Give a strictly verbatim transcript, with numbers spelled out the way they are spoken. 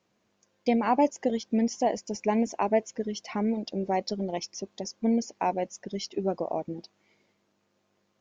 Dem Arbeitsgericht Münster ist das Landesarbeitsgericht Hamm und im weiteren Rechtszug das Bundesarbeitsgericht übergeordnet.